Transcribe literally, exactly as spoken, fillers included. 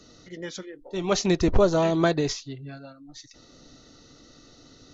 Ini sugi. Moi, ce n'était pas un mal d'essier.